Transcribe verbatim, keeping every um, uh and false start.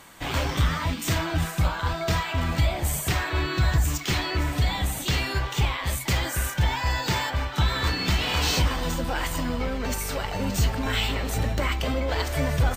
Sweat. We took my hand to the back and we left in the